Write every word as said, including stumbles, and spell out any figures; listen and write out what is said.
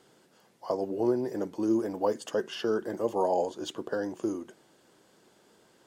while a woman in a blue and white striped shirt and overalls is preparing food.